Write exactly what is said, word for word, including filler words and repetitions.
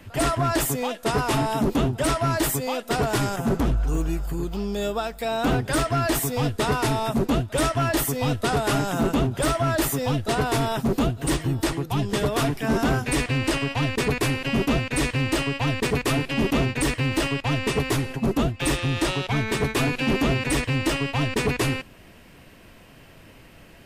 ela vai sentar, ela vai sentar no bico do meu bacana, ela vai sentar, ela vai sentar, ela vai sentar no bico do meu bacana.